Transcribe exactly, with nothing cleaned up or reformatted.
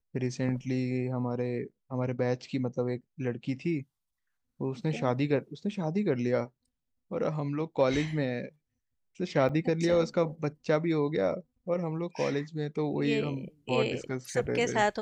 Recently हमारे हमारे batch की मतलब एक लड़की थी। वो उसने ओके। शादी कर उसने शादी कर लिया। और हम लोग कॉलेज में है। उसने शादी कर लिया, अच्छा। उसका बच्चा भी हो गया। और हम लोग कॉलेज में हैं, तो वही हम ये बहुत ये डिस्कस कर रहे सबके थे। साथ